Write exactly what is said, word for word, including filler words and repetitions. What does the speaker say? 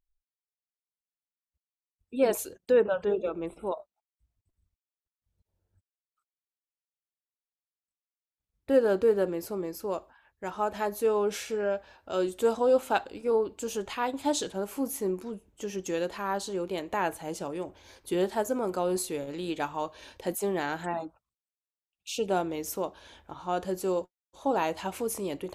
Yes，对的，对的，没错。对的，对的，没错，没错。然后他就是呃，最后又反又就是他一开始他的父亲不就是觉得他是有点大材小用，觉得他这么高的学历，然后他竟然还是的，没错。然后他就后来他父亲也对